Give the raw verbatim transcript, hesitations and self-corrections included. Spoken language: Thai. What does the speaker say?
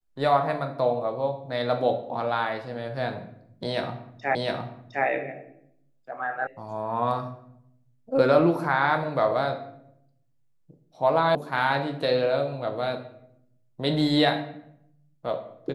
ยอดให้มันตรงกับพวกในระบบออนไลน์ใช่ไหมเพื่อนนี่เหรอใช่นี่เหรอใช่เพื่อนประมาณนั้นอ๋อเออแล้วลูกค้ามึงแบบว่าพอเล่าให้ลูกค้าที่เจอแล้วมึงแบบว่าไม่ดีอ่ะแบบพฤ